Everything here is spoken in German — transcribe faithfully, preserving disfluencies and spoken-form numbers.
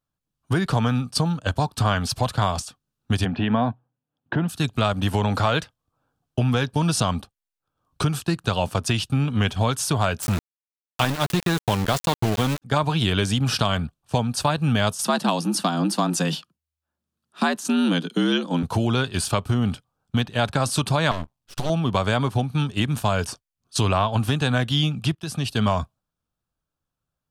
Willkommen zum Epoch Times Podcast mit dem Thema Künftig bleiben die Wohnungen kalt? Umweltbundesamt. Künftig darauf verzichten, mit Holz zu heizen. Ein Artikel von Gastautorin Gabriele Siebenstein vom zweiten März zweitausendzweiundzwanzig. Heizen mit Öl und Kohle ist verpönt. Mit Erdgas zu teuer. Strom über Wärmepumpen ebenfalls. Solar- und Windenergie gibt es nicht immer.